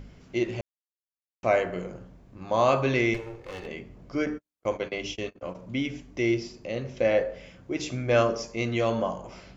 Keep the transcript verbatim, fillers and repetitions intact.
It has fiber, marbling, and a good combination of beef taste and fat which melts in your mouth.